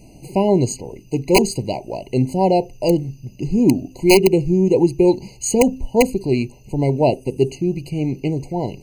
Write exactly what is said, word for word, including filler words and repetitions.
found the story, the ghost of that what, and thought up a who, created a who that was built so perfectly for my what that the two became intertwined.